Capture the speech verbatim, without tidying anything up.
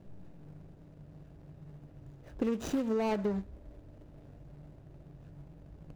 включи владу